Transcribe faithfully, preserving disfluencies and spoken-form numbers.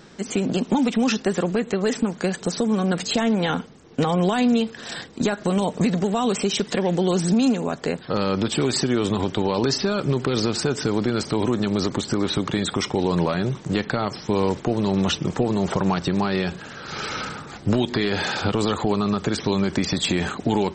Мабуть, можете зробити висновки стосовно навчання на онлайні, як воно відбувалося і що б треба було змінювати? До цього серйозно готувалися. Ну, перш за все, це одинадцятого грудня ми запустили всеукраїнську школу онлайн, яка в повному, повному форматі має бути розрахована на три з половиною тисячі уроків.